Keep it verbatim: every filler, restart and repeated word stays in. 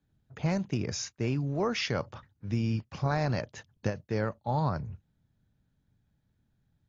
Pantheists, they worship the planet that they're on.